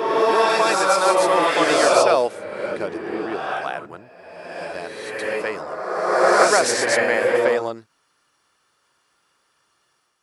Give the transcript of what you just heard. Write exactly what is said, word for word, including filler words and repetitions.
You'll find it's not so funny yourself, cut in the real Gladwin. That to Phelan. Arrest this man, Phelan.